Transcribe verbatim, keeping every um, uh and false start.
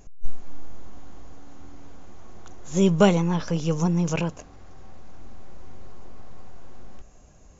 заебали нахуй ебаный в рот